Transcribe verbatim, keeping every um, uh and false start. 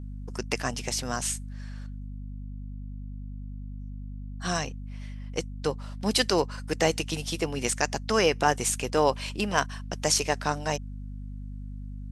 って感じがします。はい。えっと、もうちょっと具体的に聞いてもいいですか？例えばですけど、今私が考え